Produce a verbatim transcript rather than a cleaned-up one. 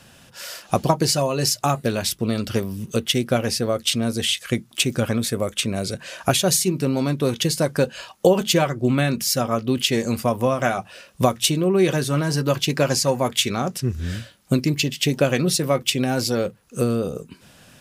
Aproape s-au ales apele, aș spune, între cei care se vaccinează și cei care nu se vaccinează. Așa simt în momentul acesta că orice argument s-ar aduce în favoarea vaccinului, rezonează doar cei care s-au vaccinat, uh-huh. în timp ce cei care nu se vaccinează uh,